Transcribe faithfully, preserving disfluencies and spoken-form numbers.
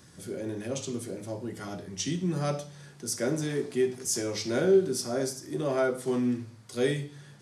für einen Hersteller, für ein Fabrikat entschieden hat. Das Ganze geht sehr schnell, das heißt innerhalb von drei